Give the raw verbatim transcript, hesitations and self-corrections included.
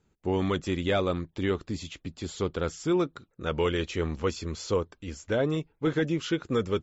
По материалам три тысячи пятьсот рассылок на более чем восемьсот изданий, выходивших на